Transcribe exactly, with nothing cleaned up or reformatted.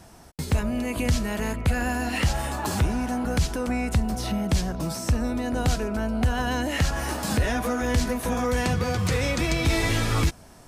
밤 내게 날아가 꿈이란 것도 잊은 채 나 웃으며 너를 만나 Never ending forever baby